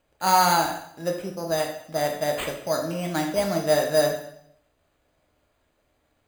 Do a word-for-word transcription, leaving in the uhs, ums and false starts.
Uh, the people that, that, that support me and my family, the, the